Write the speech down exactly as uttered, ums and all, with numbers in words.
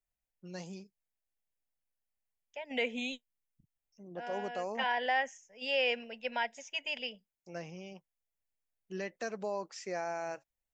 नहीं। क्या नहीं? अ, बताओ बताओ। काला स- ये ये माचिस की तीली। नहीं। लेटर बॉक्स यार।